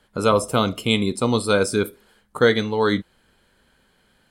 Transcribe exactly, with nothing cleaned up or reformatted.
as I was telling Candy, it's almost as if Craig and Lori